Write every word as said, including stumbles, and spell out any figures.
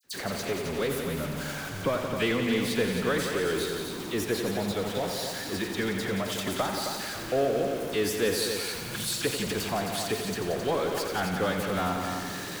kind of taken away from them. But the only saving grace here is, is this a Monzo Plus? Is it doing too much too fast? Or is this sticking to type, sticking to what works, and going for that